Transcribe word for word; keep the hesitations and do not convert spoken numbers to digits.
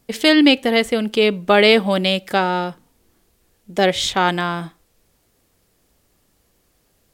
film एक तरह से उनके बड़े होने का दर्शाना